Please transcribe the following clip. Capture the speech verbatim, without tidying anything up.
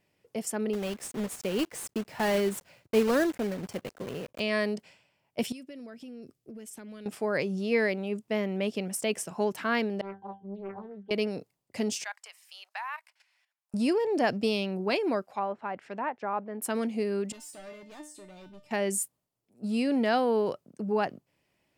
if somebody makes mistakes because they learn from them typically. And if you've been working with someone for a year and you've been making mistakes the whole time and they're getting constructive feedback, you end up being way more qualified for that job than someone who just started yesterday, because you know what